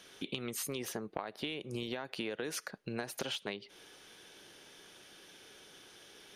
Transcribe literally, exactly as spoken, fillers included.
і міцні симпатії ніякий риск не страшний.